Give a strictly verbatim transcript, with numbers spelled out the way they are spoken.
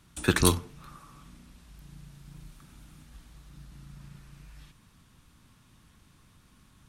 hospital